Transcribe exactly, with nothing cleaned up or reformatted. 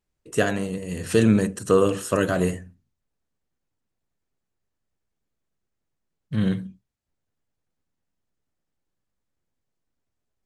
يعني فيلم تقدر تتفرج عليه. امم.